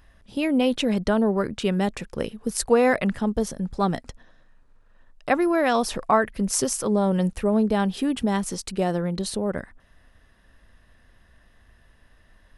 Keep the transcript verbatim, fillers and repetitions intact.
Here nature had done her work geometrically, with square and compass and plummet. Everywhere else her art consists alone in throwing down huge masses together in disorder.